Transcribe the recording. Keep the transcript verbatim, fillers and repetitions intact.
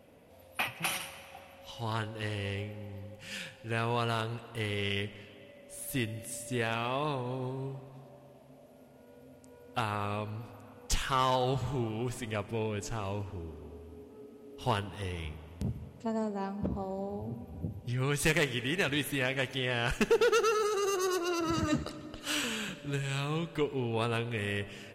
歡迎兩個人嘅新小啊巢湖，新加坡嘅巢湖，歡迎。大家人好。喲，寫個字你啊，律師啊，個驚。แล้วก็อู่ว่าลังเอ